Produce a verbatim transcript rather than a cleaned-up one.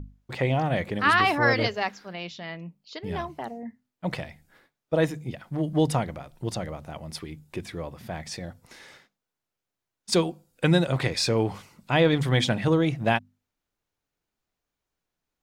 chaotic. And it was I heard the... his explanation. Should have yeah. known better. Okay. But I think, yeah, we'll, we'll talk about, we'll talk about that once we get through all the facts here. So, and then, okay, so I have information on Hillary that